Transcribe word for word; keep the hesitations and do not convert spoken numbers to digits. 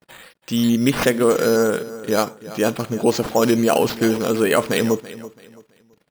die mich sehr, äh, ja, die einfach eine große Freude in mir auslösen, also eher auf einer Emo-